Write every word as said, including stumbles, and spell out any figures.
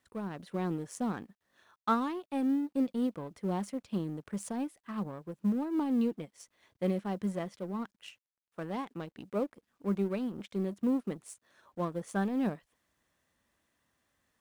scribes round the sun, I am enabled to ascertain the precise hour with more minuteness than if I possessed a watch, for that might be broken or deranged in its movements, while the sun and earth